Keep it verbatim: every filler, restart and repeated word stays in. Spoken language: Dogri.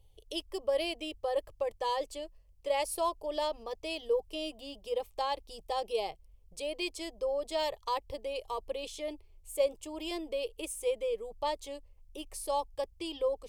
इक ब'रे दी परख पड़ताल च त्रै सौ कोला मते लोकें गी गिरफ्तार कीता गेआ ऐ, जेह्‌दे च दो ज्हार अट्ठ दे आपरेशन सेंचुरियन दे हिस्से दे रूपा च इक सौ कत्ती लोक